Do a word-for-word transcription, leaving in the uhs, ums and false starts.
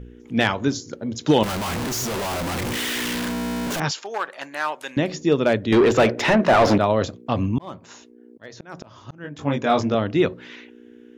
Now, this I mean, it's blowing my mind. This is a lot of money. Fast forward, and now the next deal that I do is like ten thousand dollars a month, right? So now it's a one hundred twenty thousand dollars deal.